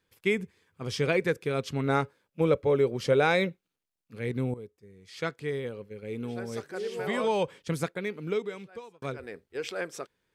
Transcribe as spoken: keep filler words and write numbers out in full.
תפקיד, אבל שראית את קריית שמונה מול הפועל ירושלים, ראינו את שקר, וראינו את שבירו, שהם שחקנים, הם לא היו ביום טוב, אבל... יש להם שחקנים.